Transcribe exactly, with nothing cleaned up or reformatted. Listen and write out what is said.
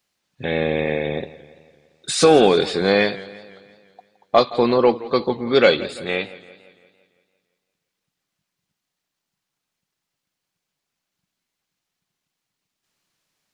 えー、そうですね。あ、このろっカ国ぐらいですね。